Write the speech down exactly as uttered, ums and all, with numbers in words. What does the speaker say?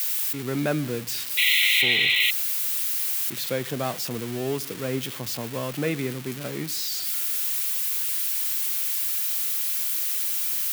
We remembered war. We've spoken about some of the wars that rage across our world. Maybe it'll be those.